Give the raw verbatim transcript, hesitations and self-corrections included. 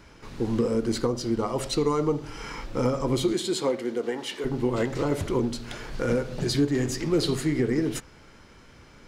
um äh, das Ganze wieder aufzuräumen. Äh, aber so ist es halt, wenn der Mensch irgendwo eingreift und äh, es wird ja jetzt immer so viel geredet.